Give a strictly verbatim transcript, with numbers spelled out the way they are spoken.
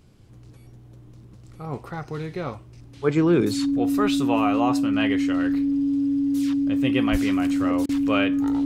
Oh crap, where did it go? What'd you lose? Well, first of all, I lost my Mega Shark. I think it might be in my trove, but